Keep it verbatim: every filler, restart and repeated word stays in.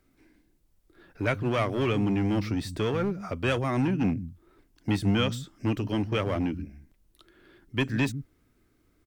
Lak war roll am monumentsche historiel a ber war nugen, mis meurs not grond war nugen. Bet list